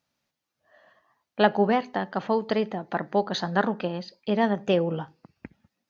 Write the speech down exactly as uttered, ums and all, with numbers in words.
La coberta, que fou treta per por que s'enderroqués, era de teula.